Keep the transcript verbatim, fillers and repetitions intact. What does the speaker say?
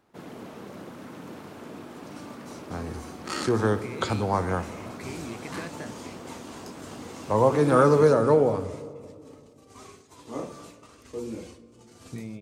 哎呀，就是看动画片。老高，给你儿子喂点肉啊。啊，真的。你。